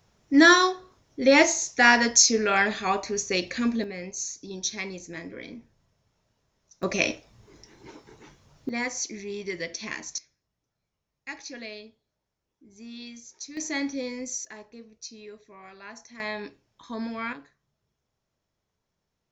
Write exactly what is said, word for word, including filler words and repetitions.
Now, let's start to learn how to say compliments in Chinese Mandarin. Okay, let's read the test. Actually, these two sentences I gave to you for last time homework.